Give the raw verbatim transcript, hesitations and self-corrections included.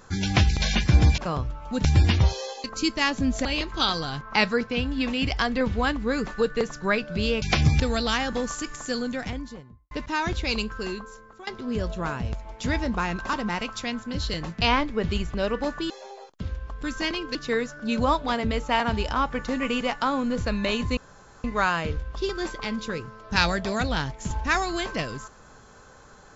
With the two thousand seven Impala. Everything you need under one roof with this great vehicle. The reliable six-cylinder engine. The powertrain includes front-wheel drive, driven by an automatic transmission. And with these notable features, presenting features, you won't want to miss out on the opportunity to own this amazing ride. Keyless entry, power door locks, power windows,